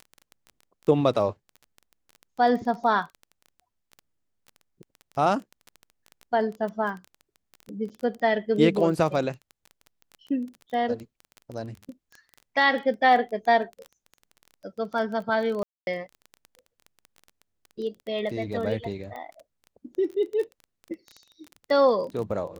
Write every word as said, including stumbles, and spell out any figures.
तुम बताओ। फलसफा। हाँ। फलसफा, जिसको तर्क भी ये कौन सा बोलते फल है? हैं। पता तर्क। नहीं। पता नहीं। तर्क तर्क तर्क, उसको फलसफा भी बोलते हैं। ये पेड़ पे ठीक है थोड़ी भाई, ठीक है। लगता है। तो चुप रहो।